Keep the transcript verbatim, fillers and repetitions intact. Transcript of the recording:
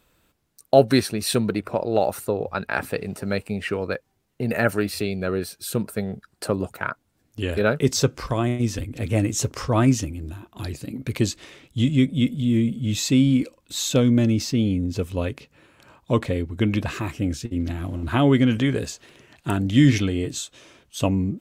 obviously somebody put a lot of thought and effort into making sure that in every scene there is something to look at. Yeah, you know? It's surprising. Again, it's surprising in that, I think, because you you you you you see so many scenes of like, okay, we're going to do the hacking scene now, and how are we going to do this? And usually it's some